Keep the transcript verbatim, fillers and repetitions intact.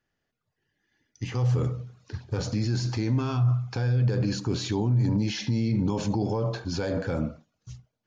Ich hoffe, dass dieses Thema Teil der Diskussion in Nischni Nowgorod sein kann.